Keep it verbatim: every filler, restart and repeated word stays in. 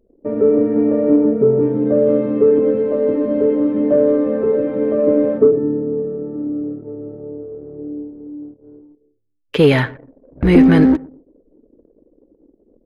Kia, movement.